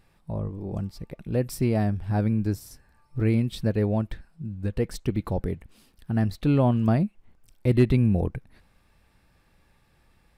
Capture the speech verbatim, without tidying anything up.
or one second, let's say I am having this range that I want the text to be copied, and I'm still on my editing mode.